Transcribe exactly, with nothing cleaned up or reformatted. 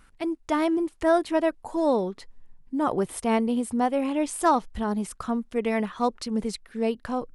and Diamond felt rather cold, notwithstanding his mother had herself put on his comforter and helped him with his greatcoat.